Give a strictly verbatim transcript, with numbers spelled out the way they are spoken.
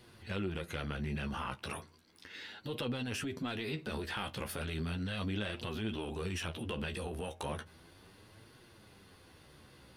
Előre kell menni, nem hátra. Notabene Schmidt Mária éppen, hogy hátrafelé menne, ami lehetne az ő dolga is, hát oda megy, ahova akar.